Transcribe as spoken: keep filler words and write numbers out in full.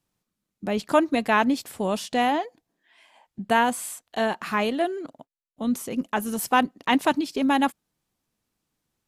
weil ich konnte mir gar nicht vorstellen, dass äh, Heilen uns, also das war einfach nicht in meiner